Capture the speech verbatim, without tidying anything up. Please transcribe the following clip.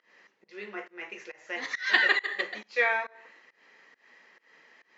during mathematics lesson. the, the teacher